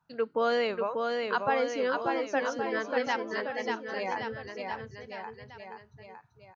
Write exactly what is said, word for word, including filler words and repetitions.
grupo de grupo de aparecieron como personas personas